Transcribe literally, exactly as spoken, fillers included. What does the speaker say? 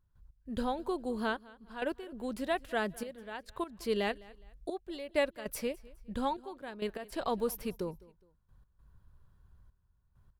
ঢঙ্ক গুহা ভারতের গুজরাট রাজ্যের রাজকোট জেলার উপলেটার কাছে ঢঙ্ক গ্রামের কাছে অবস্থিত।